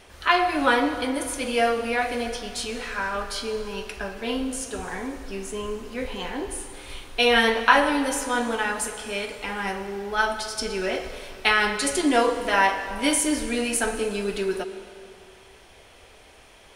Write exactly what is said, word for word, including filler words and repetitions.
Hi everyone, in this video we are going to teach you how to make a rainstorm using your hands. And I learned this one when I was a kid and I loved to do it. And just a note that this is really something you would do with a